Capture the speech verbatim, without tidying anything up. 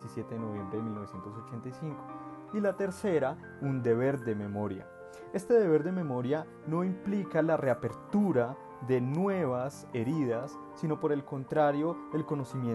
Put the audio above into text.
diecisiete de noviembre de mil novecientos ochenta y cinco. Y la tercera, un deber de memoria. Este deber de memoria no implica la reapertura de nuevas heridas, sino por el contrario, el conocimiento